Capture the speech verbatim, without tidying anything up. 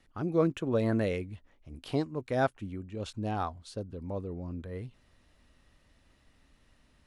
"I'm going to lay an egg and can't look after you just now," said their mother one day.